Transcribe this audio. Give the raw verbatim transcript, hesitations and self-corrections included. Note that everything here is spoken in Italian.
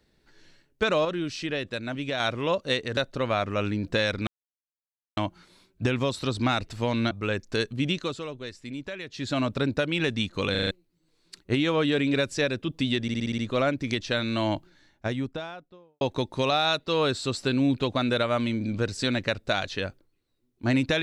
però riuscirete a navigarlo e a trovarlo all'interno del vostro smartphone, tablet. Vi dico solo questo: in Italia ci sono trentamila edicole e io voglio ringraziare tutti gli edicolanti che ci hanno aiutato, coccolato e sostenuto quando eravamo in versione cartacea, ma in Italia